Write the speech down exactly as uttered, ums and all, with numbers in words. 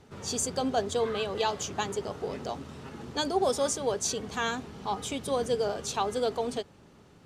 其实根本就没有要举办这个活动。那如果说是我请他哦去做这个桥这个工程。